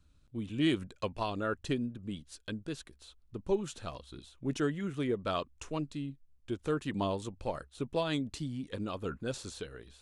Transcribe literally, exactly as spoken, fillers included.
We lived upon our tinned meats and biscuits. The post houses, which are usually about twenty to thirty miles apart, supplying tea and other necessaries,